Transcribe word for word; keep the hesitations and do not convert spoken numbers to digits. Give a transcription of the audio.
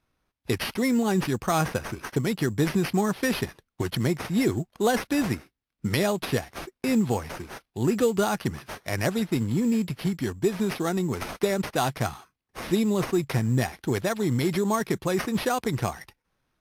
It streamlines your processes to make your business more efficient, which makes you less busy. Mail checks, invoices, legal documents, and everything you need to keep your business running with Stamps dot com. Seamlessly connect with every major marketplace and shopping cart.